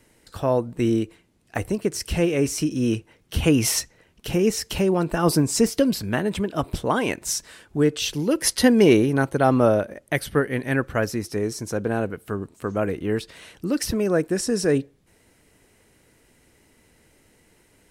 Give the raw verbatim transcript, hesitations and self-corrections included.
called the, I think it's K A C E, CASE, CASE K one thousand Systems Management Appliance, which looks to me, not that I'm an expert in enterprise these days since I've been out of it for, for about eight years, looks to me like this is a